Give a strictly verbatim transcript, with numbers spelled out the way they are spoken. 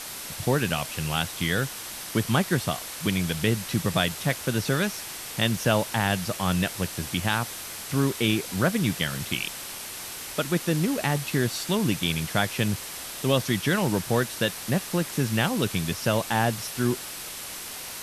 ported option last year, with Microsoft winning the bid to provide tech for the service and sell ads on Netflix's behalf through a revenue guarantee. But with the new ad tier slowly gaining traction, the Wall Street Journal reports that Netflix is now looking to sell ads through